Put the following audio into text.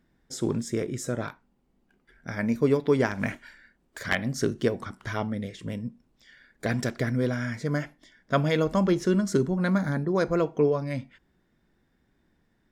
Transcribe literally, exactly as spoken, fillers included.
สูญเสียอิสระอันนี้เขายกตัวอย่างนะขายหนังสือเกี่ยวกับ time management การจัดการเวลาใช่ไหมทำให้เราต้องไปซื้อหนังสือพวกนั้นมาอ่านด้วยเพราะเรากลัวไง